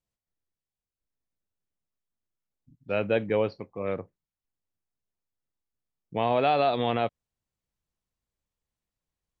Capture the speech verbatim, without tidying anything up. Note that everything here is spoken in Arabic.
ده ده الجواز في القاهرة. ما هو لا لا، ما انا